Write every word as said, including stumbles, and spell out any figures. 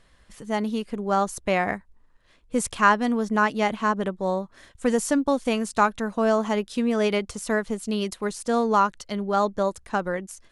than he could well spare. His cabin was not yet habitable, for the simple things Doctor Hoyle had accumulated to serve his needs were still locked in well-built cupboards,